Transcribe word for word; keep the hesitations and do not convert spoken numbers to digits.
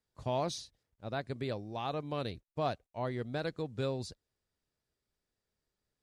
costs. Now, that can be a lot of money, but are your medical bills